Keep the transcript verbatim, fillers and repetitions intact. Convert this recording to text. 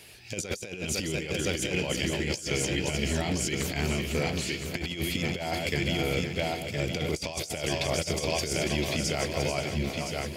As I've said in a few videos, I've said in a few videos we've done here, I'm a big fan of uh, video feedback, video feedback. Uh, Douglas Hofstadter talks about video feedback a lot.